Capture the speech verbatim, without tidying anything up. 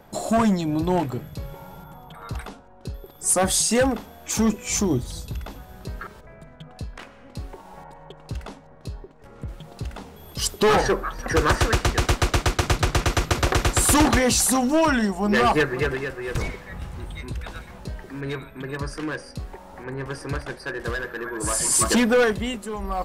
Хуй немного. Совсем чуть-чуть. Что? А что, что, нашего нет? Сука, я сейчас уволю его нахуй. Еду, еду, еду, еду. Мне, мне в смс. Мне в смс написали, давай на коллегу. Скидывай видео нахуй.